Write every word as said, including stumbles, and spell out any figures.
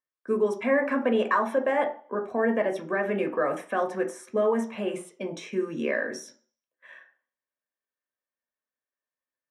Google's parent company Alphabet reported that its revenue growth fell to its slowest pace in two years.